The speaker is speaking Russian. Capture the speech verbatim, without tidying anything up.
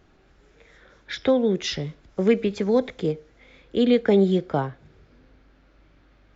что лучше выпить водки или коньяка